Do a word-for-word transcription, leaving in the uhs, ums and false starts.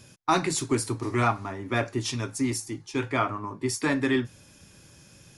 Anche su questo programma i vertici nazisti cercarono di stendere il